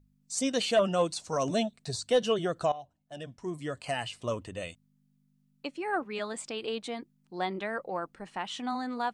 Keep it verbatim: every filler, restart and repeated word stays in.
See the show notes for a link to schedule your call and improve your cash flow today. If you're a real estate agent, lender, or professional in love